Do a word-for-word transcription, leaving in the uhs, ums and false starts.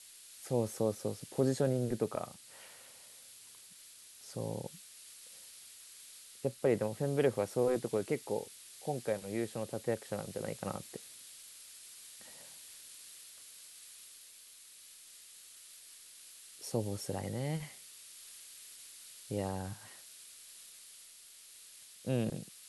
そうそうそうそう、ポジショニングとか、そう、やっぱりでもフェンブレフはそういうところで結構今回の優勝の立役者なんじゃないかなって。ソボスライね。いやー、うん。